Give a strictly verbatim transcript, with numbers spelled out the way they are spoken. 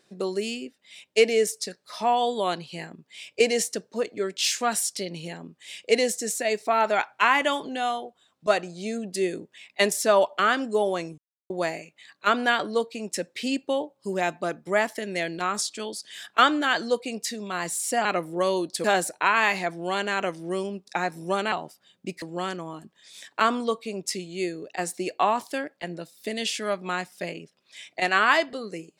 believe, it is to call on him. It is to put your trust in him. It is to say, Father, I don't know, but you do. And so I'm going way. I'm not looking to people who have but breath in their nostrils. I'm not looking to myself out of road to, because I have run out of room. I've run out because run on. I'm looking to you as the author and the finisher of my faith. And I believe